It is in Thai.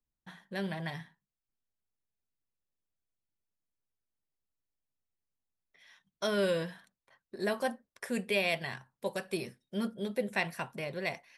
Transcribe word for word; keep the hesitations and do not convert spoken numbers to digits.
เรื่องนั้นนะเออแล้วก็คือแดนอ่ะปกตินุชนุชเป็นแฟนคลับแดนด้วยแหละ